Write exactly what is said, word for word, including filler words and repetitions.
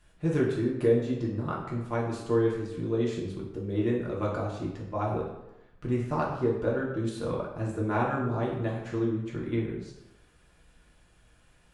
Hitherto, Genji did not confide the story of his relations with the Maiden of Agashi to Violet, but he thought he had better do so, as the matter might naturally reach her ears.